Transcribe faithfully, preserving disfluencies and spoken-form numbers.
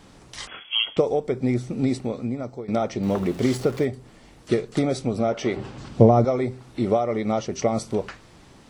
To opet nis, nismo ni na koji način mogli pristati, jer time smo znači lagali i varali naše članstvo